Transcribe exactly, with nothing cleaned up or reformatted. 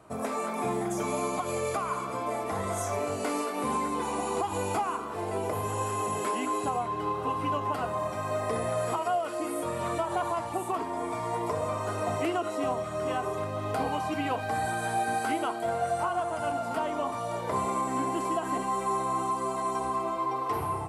今新たなる時代を映し出せ。